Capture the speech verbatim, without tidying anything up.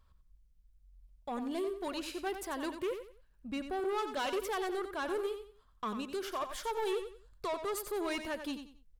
Online পরিষেবার চালকদের বেপরোয়া গাড়ি চালানোর কারণে আমি তো সবসময়ই তটস্থ হয়ে থাকি।